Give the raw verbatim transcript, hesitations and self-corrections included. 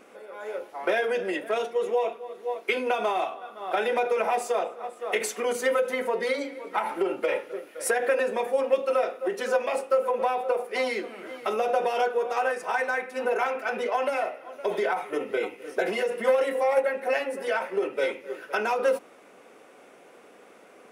Bear with me. First was what? Innama, kalimatul hasar, exclusivity for the Ahlul Bayt. Second is maf'ul mutlaq, which is a master from bab taf'eel. Allah Tabarak wa Ta'ala is highlighting the rank and the honor of the Ahlul Bayt, that He has purified and cleansed the Ahlul Bayt. And now this